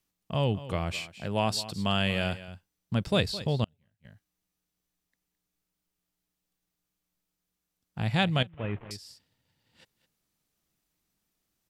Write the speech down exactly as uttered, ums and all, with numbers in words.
Oh, gosh. I lost my, uh, my place. Hold on here. I had my place.